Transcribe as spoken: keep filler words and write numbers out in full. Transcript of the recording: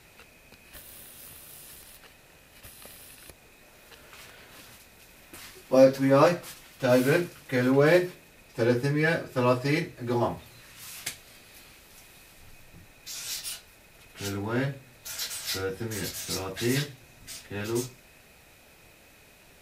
طيبت وياي تايبن كيلوين ثلاثمية وثلاثين جرام. كيلوين ثلاثمية وثلاثين كيلو